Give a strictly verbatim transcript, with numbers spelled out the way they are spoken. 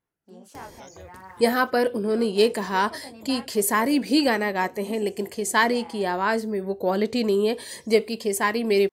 यहाँ पर उन्होंने ये कहा कि खेसारी भी गाना गाते हैं लेकिन खेसारी की आवाज़ में वो क्वालिटी नहीं है, जबकि खेसारी मेरे